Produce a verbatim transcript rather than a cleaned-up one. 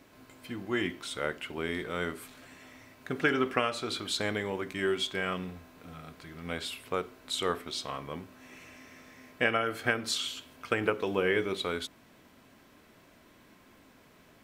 few weeks actually, I've completed the process of sanding all the gears down uh, to get a nice flat surface on them. And I've hence cleaned up the lathe as I